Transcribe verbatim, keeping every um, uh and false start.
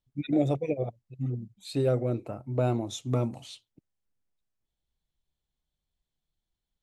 Hermosa, pero mm, sí aguanta. Vamos, vamos.